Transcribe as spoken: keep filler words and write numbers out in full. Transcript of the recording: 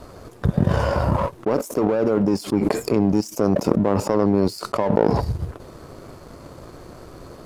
What's the weather this week in distant Bartholomew's Cobble?